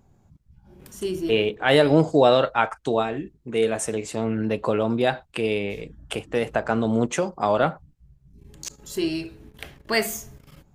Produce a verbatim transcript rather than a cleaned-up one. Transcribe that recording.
Sí, sí. Eh, ¿hay algún jugador actual de la selección de Colombia que, que esté destacando mucho ahora? Sí. Pues